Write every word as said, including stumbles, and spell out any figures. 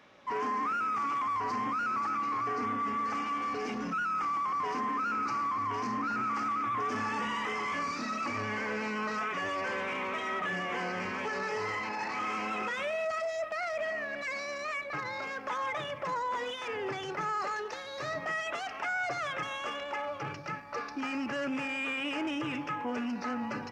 இந்த மேனியில் கொஞ்சம்